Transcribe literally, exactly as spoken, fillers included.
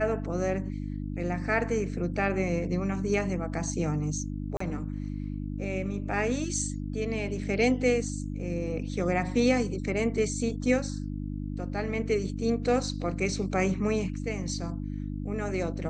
poder relajarte y disfrutar de, de unos días de vacaciones. Bueno, eh, mi país tiene diferentes eh, geografías y diferentes sitios totalmente distintos porque es un país muy extenso uno de otro.